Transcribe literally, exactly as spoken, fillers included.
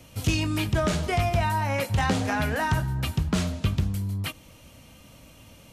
君と出会えたから